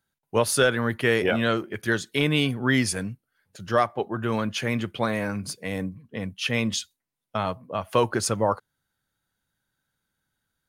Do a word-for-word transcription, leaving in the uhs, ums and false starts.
Well said, Enrique. Yeah. You know, if there's any reason to drop what we're doing, change of plans, and and change uh, uh, focus of our